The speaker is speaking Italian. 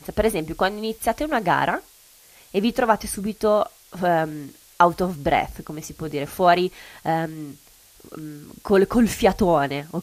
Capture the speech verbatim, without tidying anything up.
Se per esempio quando iniziate una gara e vi trovate subito um, out of breath, come si può dire, fuori um, um, col, col fiatone, ok?